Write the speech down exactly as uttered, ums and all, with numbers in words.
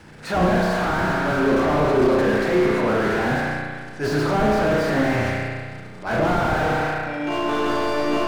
Till next time, when we'll probably look at a tape recorder again, this is Clark saying bye-bye.